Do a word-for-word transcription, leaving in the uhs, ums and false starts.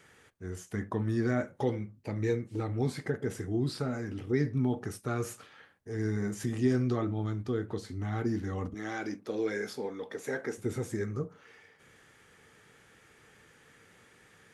Este, comida, con también la música que se usa, el ritmo que estás eh, siguiendo al momento de cocinar y de hornear y todo eso, lo que sea que estés haciendo.